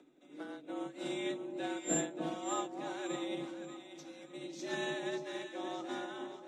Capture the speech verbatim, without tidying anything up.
منو این دم آخری چی میشه نگاهم